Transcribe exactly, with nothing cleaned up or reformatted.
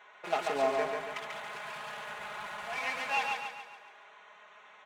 Not too long ago.